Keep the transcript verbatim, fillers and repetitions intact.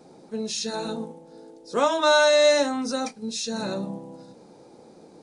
And shout, throw my hands up and shout.